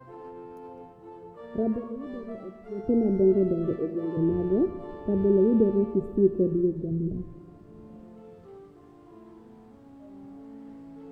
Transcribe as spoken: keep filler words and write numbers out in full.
Rabolo yudore e puothe madongo dongo e gwenge magwa. Rabolo yudore Kisii kod Uganda.